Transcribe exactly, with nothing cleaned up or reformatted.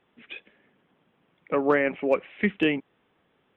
ran for like fifteen